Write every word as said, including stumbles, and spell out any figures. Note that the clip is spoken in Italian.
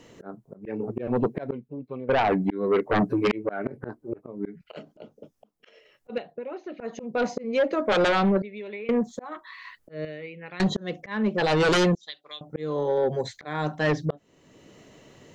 Abbiamo, abbiamo toccato il punto nevralgico per quanto mi riguarda. Vabbè, però se faccio un passo indietro, parlavamo di violenza, eh, in Arancia Meccanica la violenza è proprio mostrata e sbattuta